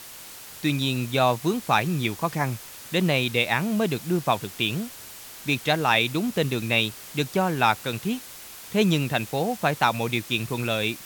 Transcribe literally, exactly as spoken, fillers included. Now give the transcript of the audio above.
Tuy nhiên do vướng phải nhiều khó khăn, đến nay đề án mới được đưa vào thực tiễn. Việc trả lại đúng tên đường này được cho là cần thiết. Thế nhưng thành phố phải tạo mọi điều kiện thuận lợi